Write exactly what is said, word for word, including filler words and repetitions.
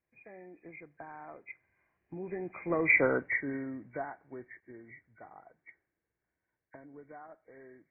Everything is about moving closer to that which is God. And without a